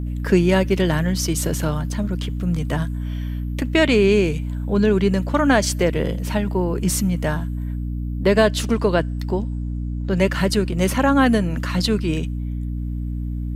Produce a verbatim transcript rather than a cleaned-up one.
그 이야기를 나눌 수 있어서 참으로 기쁩니다. 특별히 오늘 우리는 코로나 시대를 살고 있습니다. 내가 죽을 것 같고 또 내 가족이, 내 사랑하는 가족이